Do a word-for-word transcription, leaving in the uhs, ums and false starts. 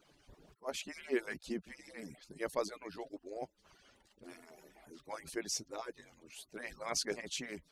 Eu acho que a equipe ia fazendo um jogo bom, é, com a infelicidade, os três lances que a gente